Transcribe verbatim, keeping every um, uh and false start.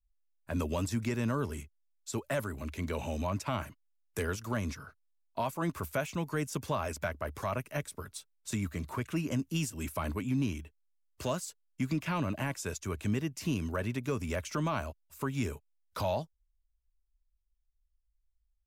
And the ones who get in early so everyone can go home on time. There's Grainger, offering professional-grade supplies backed by product experts so you can quickly and easily find what you need. Plus, you can count on access to a committed team ready to go the extra mile for you. Call